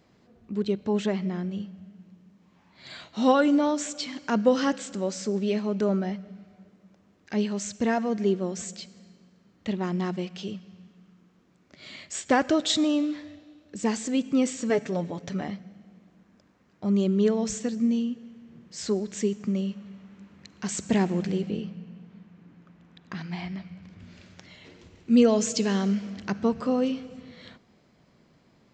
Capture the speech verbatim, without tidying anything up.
bude požehnaný. Hojnosť a bohatstvo sú v jeho dome a jeho spravodlivosť trvá na veky. Statočným zasvitne svetlo vo tme. On je milosrdný, súcitný a spravodlivý. Amen. Milosť vám a pokoj